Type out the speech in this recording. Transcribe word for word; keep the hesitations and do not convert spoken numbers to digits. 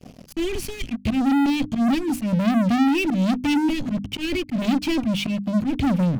સોળસો અઠ્ઠાવનમાં ઔરંગઝેબે દિલ્હીમાં તેમને ઔપચારિક રાજ્યાભિષેક ગોઠવ્યો.